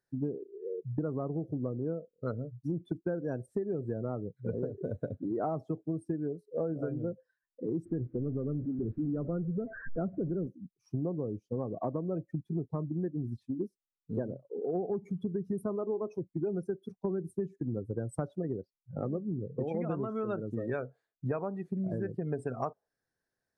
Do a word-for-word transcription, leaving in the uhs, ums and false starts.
Şimdi biraz argo kullanıyor. Hı hı. Bizim Türkler de yani seviyoruz yani abi. Yani, az çok bunu seviyoruz. O yüzden Aynen. de e, ister istemez adam güldürüyor. Şimdi yabancıda aslında biraz şundan dolayı düşünüyorum abi. Adamların kültürünü tam bilmediğimiz için biz Hı. yani o, o kültürdeki insanlar da ona çok gülüyor. Mesela Türk komedisine hiç gülmezler. Yani saçma gelir. Anladın mı? E çünkü anlamıyorlar ki. Ya, yabancı film Aynen. izlerken mesela